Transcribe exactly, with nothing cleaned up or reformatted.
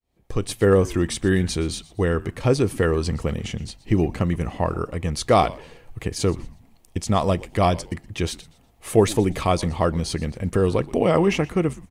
puts Pharaoh through experiences where, because of Pharaoh's inclinations, he will become even harder against God. Okay, so it's not like God's just forcefully causing hardness against, and Pharaoh's like, boy, I wish I could have